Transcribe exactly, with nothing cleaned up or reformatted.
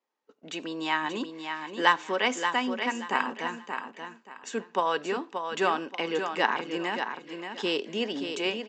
Gimignani, Gimignani La foresta, la foresta incantata. incantata. Sul podio, Sul podio John Elliott Gardiner, Gardiner che dirige